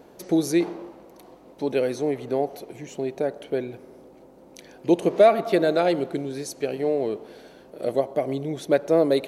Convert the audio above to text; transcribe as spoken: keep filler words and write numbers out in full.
Exposé pour des raisons évidentes, vu son état actuel. D'autre part, Étienne Anaheim, que nous espérions avoir parmi nous ce matin, m'a écrit